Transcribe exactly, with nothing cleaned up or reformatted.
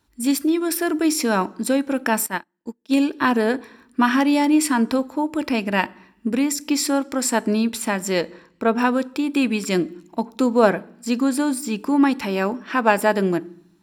जिस्नि बोसोर बैसोआव, जयप्रकाशआ उकिल आरो माहारियारि सानथौखौ फोथायग्रा बृज किशोर प्रसादनि फिसाजो प्रभाबती देवीजों अक्टूबर जिगुजौ जिगु मायथाइयाव हाबा जादोंमोन।